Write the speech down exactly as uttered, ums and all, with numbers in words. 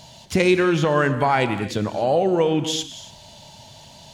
Spectators are invited. It's an all roads